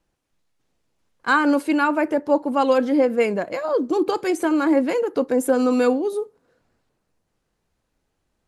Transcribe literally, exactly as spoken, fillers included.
Ah, no final vai ter pouco valor de revenda. Eu não estou pensando na revenda, estou pensando no meu uso.